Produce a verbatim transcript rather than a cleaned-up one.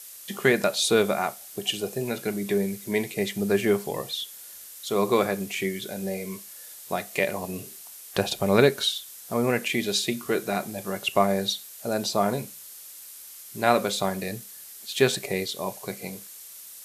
to create that server app, which is the thing that's going to be doing the communication with Azure for us. So I'll go ahead and choose a name like Get On Desktop Analytics, and we want to choose a secret that never expires, and then sign in. Now that we're signed in, it's just a case of clicking